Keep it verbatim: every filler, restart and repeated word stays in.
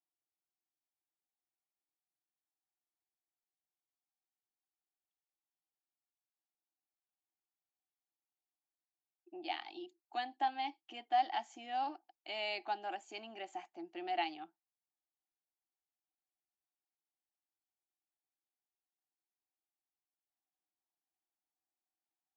Ya, y cuéntame qué tal ha sido eh, cuando recién ingresaste en primer año.